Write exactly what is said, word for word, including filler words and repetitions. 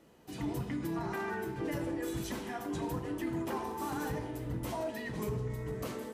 Told you I never ever should have told you all my only words.